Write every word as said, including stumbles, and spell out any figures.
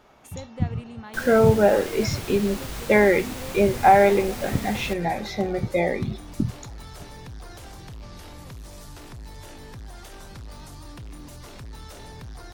Crowell is interred in Arlington National Cemetery.